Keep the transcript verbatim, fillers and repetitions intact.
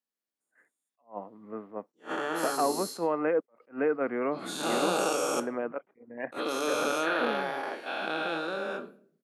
آه بالضبط. لأ هو بُص هو اللي يقدر اللي يقدر يروح يروح واللي ما يقدرش ينام.